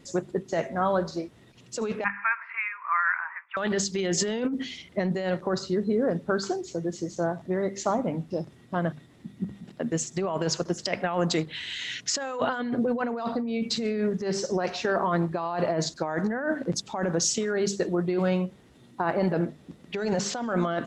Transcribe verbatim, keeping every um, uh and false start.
with the technology. So we've got folks who are, uh, have joined us via Zoom, and then of course you're here in person. So this is uh, very exciting to kind of this do all this with this technology. So um, we want to welcome you to this lecture on God as Gardener. It's part of a series that we're doing uh, in the during the summer month